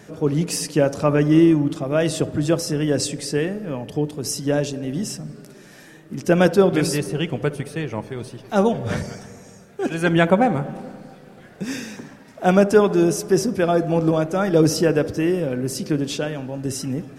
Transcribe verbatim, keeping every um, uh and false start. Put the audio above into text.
Prolix, qui a travaillé ou travaille sur plusieurs séries à succès, entre autres Sillage et Nevis. Il est amateur de... Même des séries qui n'ont pas de succès, j'en fais aussi. Ah bon? Je les aime bien quand même. Hein. Amateur de space opéra et de monde lointain, il a aussi adapté Le cycle de Tchaï en bande dessinée.